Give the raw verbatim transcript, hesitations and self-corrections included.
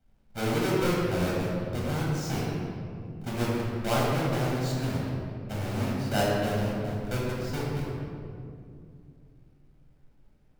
The little bird bird did not sing. He looked widely down the sky, and the moon sat down in perfect safety.